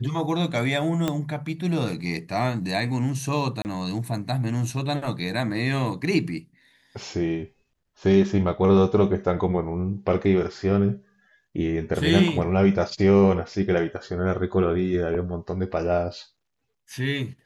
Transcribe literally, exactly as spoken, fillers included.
Yo me acuerdo que había uno, un capítulo de que estaban de algo en un sótano, de un fantasma en un sótano que era medio creepy. Sí, sí, sí, me acuerdo de otro que están como en un parque de diversiones y terminan como en Sí, una habitación, así que la habitación era recolorida, había un montón de payasos. sí.